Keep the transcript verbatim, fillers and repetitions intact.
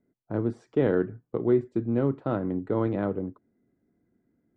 I was scared, but wasted no time in going out and